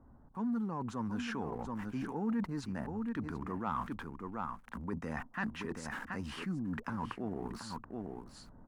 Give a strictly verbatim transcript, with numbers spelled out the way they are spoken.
From the logs on the shore, he ordered his men to build a raft. With their hatchets, they hewed out oars.